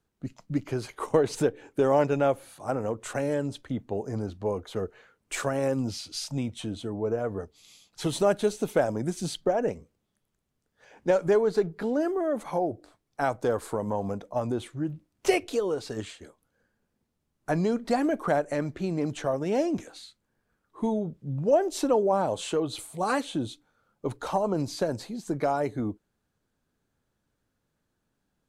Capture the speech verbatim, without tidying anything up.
because of course there, there aren't enough, I don't know, trans people in his books or trans Sneetches or whatever. So it's not just the family, this is spreading. Now, there was a glimmer of hope out there for a moment on this ridiculous issue. A New Democrat M P named Charlie Angus, who once in a while shows flashes of common sense. He's the guy who